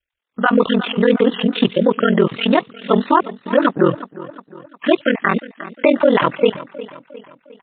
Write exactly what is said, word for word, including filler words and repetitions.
và một hành trình nơi đây chỉ có một con đường duy nhất sống sót giữa học đường. Hết phân án, tên tôi là học sinh.